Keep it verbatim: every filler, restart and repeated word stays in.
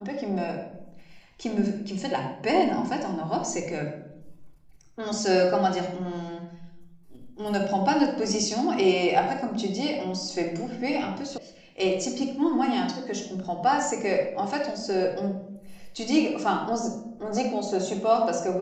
un peu qui me, qui me, qui me fait de la peine en fait en Europe, c'est que on se, comment dire, on, on ne prend pas notre position et après, comme tu dis, on se fait bouffer un peu sur... Et typiquement, moi, il y a un truc que je comprends pas, c'est que en fait, on se, on, tu dis, enfin, on, on dit qu'on se supporte parce que